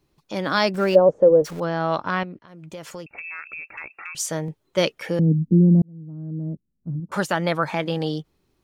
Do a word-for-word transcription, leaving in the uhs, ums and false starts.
And I agree also as well. I'm I'm definitely a person that could be in that environment. Of course, I never had any